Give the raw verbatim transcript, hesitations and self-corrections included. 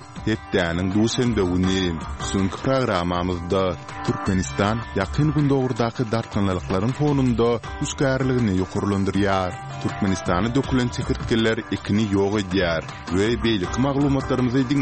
Hetdäniň duşende günü sun programamyzda Türkmenistan ýakyn gün dogurdaky dartynlyklaryň fonunda üskärligini ýokurlandyrýar. Türkmenistany dökülen çekirtgeler ekini ýok edýär we beýlik maglumatlarymyzy